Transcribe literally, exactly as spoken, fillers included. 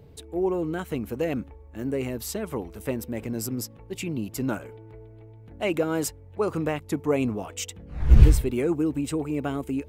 It's all or nothing for them, and they have several defense mechanisms that you need to know. Hey guys, welcome back to Brainwatched. In this video, we'll be talking about the